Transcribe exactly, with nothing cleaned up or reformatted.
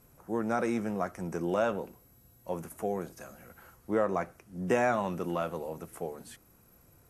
We're not even like in the level of the foreigners down here. We are like down the level of the foreigners.